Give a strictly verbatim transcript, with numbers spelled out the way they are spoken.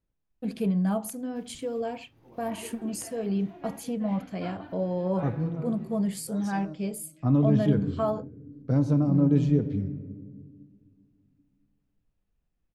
Ülkenin nabzını ölçüyorlar. Ben şunu söyleyeyim, atayım ortaya. O Bak, bunu ben konuşsun sana herkes. analoji Onların yapayım. hal Ben sana analoji yapayım.